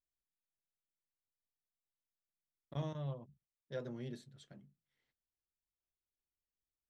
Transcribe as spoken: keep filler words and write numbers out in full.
ああ、いや、でもいいですね、確かに。